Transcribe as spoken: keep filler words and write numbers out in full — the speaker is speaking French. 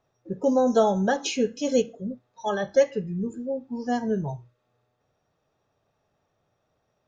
Le commandant Mathieu Kérékou prend la tête du nouveau gouvernement.